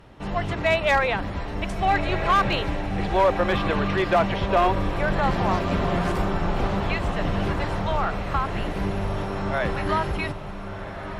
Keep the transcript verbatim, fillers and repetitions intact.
Fortune Bay area. Explorer, do you copy? Explorer, permission to retrieve Doctor Stone. Your go block. Houston, this is Explorer. Copy. All right. We've lost Houston.